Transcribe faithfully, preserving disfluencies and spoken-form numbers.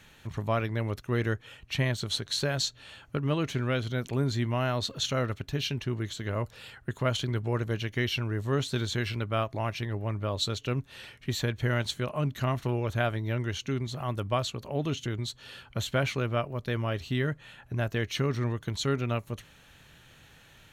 and providing them with greater chance of success. But Millerton resident Lindsay Miles started a petition two weeks ago requesting the Board of Education reverse the decision about launching a one-bell system. She said parents feel uncomfortable with having younger students on the bus with older students, especially about what they might hear, and that their children were concerned enough with